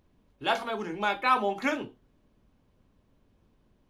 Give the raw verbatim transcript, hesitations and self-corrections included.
แล้วทำไมคุณถึงมาเก้าโมงครึ่ง